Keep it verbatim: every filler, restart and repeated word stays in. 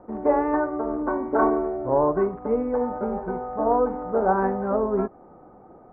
again. For they say you'll think it's false, but I know it.